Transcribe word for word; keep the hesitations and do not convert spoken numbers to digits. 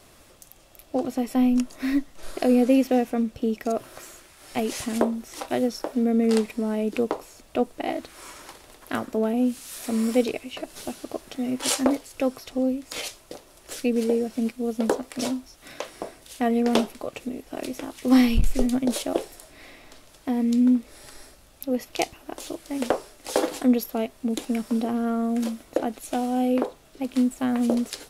What was I saying? Oh yeah, these were from Peacocks, eight pounds. I just removed my dog's dog bed out the way from the video shop. I forgot to move it, and it's dog's toys. Scooby-Doo, I think it was, and something else. Earlier on I forgot to move those out the way so they're not in shop. Um, I always forget about that sort of thing. I'm just like walking up and down, side to side, making sounds.